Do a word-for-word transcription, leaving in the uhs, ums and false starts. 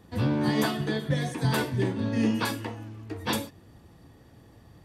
I am the best I can be.